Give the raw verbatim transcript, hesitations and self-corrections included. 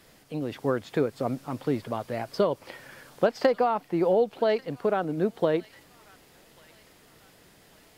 English words to it, so I'm, I'm pleased about that. So let's take off the old plate and put on the new plate.